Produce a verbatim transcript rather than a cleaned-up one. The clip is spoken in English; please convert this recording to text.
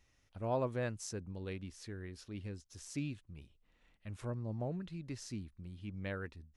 "At all events," said Milady seriously, "he has deceived me, and from the moment he deceived me he merited